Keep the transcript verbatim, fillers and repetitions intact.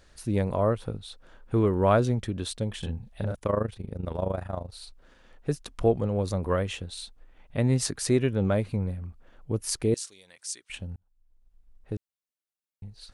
the young orators who were rising to distinction and authority in the lower house. His deportment was ungracious, and he succeeded in making them, with scarcely an exception, his enemies.